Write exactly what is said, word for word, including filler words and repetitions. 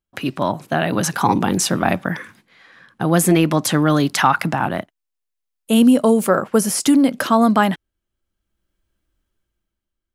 people that I was a Columbine survivor. I wasn't able to really talk about it. Amy Over was a student at Columbine.